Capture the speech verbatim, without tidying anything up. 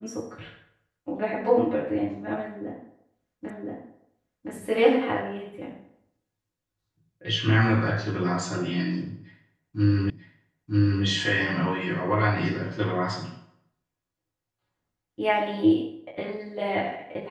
مسكر، وبحبهم برضه يعني بعمل بعمل بس ليا في الحلويات يعني. اشمعنى الأكل بالعسل يعني؟ مم، مم، مش فاهم أوي عبارة عن إيه الأكل بالعسل؟ يعني ال